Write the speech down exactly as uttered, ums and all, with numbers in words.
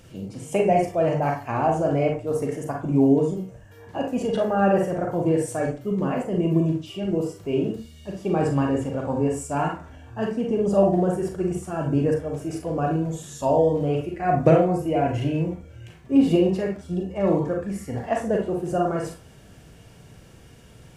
gente, sem dar spoiler da casa, né, porque eu sei que você está curioso. Aqui, gente, é uma área assim para conversar e tudo mais, né, bem bonitinha, gostei. Aqui mais uma área assim para conversar. Aqui temos algumas espreguiçadeiras para vocês tomarem um sol, né, e ficar bronzeadinho. E, gente, aqui é outra piscina. Essa daqui eu fiz ela mais